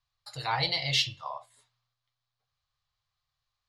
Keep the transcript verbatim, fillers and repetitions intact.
Rheine-Eschendorf.